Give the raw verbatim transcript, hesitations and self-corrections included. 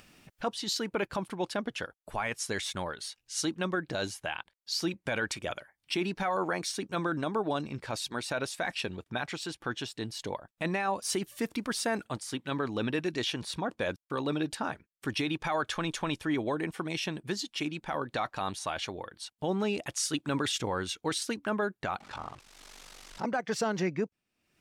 Helps you sleep at a comfortable temperature, quiets their snores. Sleep Number does that. Sleep better together. J D Power ranks Sleep Number number one in customer satisfaction with mattresses purchased in-store. And now, save fifty percent on Sleep Number limited edition smart beds for a limited time. For J D Power twenty twenty-three award information, visit j d power dot com slash awards. Only at Sleep Number stores or sleep number dot com. I'm Doctor Sanjay Gupta.